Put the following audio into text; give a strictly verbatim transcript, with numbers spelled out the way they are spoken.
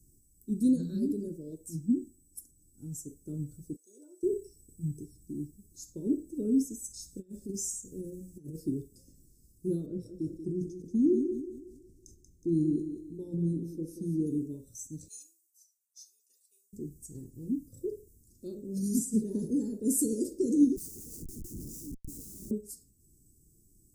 in deinen mhm. eigenen Worten. Mhm. Also danke für die Einladung und ich bin gespannt, wo unser Gespräch uns äh, herführt. Ja, ich bin Brigitte, bin Mami von vier erwachsenen Kindern und zehn Enkel. Und unser Leben sehr bereichert.